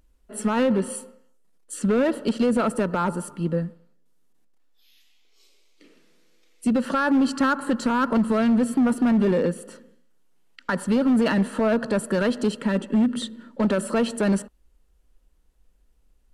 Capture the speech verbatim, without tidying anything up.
zwei bis zwölf. Ich lese aus der Basisbibel. Sie befragen mich Tag für Tag und wollen wissen, was mein Wille ist. Als wären sie ein Volk, das Gerechtigkeit übt und das Recht seines